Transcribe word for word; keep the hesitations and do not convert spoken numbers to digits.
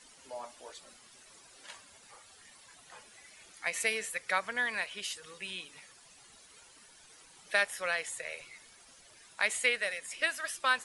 law enforcement. I say he's the governor and that he should lead. That's what I say. I say that it's his responsibility.